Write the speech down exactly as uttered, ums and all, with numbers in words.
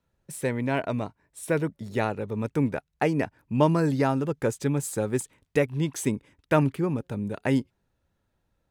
seminar ꯑꯃ ꯁꯔꯨꯛ ꯌꯥꯔꯕ ꯃꯇꯨꯡꯗ ꯑꯩꯅ ꯃꯃꯜ ꯌꯥꯝꯂꯕ ꯀꯁꯇꯃꯔ ꯁꯔꯚꯤꯁ ꯇꯦꯛꯅꯤꯛꯁꯤꯡ ꯇꯝꯈꯤꯕ ꯃꯇꯝꯗ ꯑꯩ